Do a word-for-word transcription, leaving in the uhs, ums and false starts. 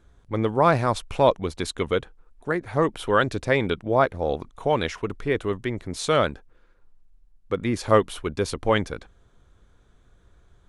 When the Rye House plot was discovered, great hopes were entertained at Whitehall that Cornish would appear to have been concerned, but these hopes were disappointed.